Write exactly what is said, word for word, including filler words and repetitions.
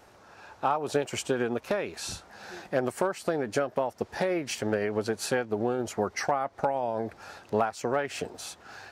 I was interested in the case. And the first thing that jumped off the page to me was it said the wounds were tri-pronged lacerations.